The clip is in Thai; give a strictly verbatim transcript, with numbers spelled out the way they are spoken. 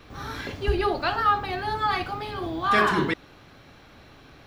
อยู่ๆก็ลามไปเรื่องอะไรก็ไม่รู้อะแกถือไป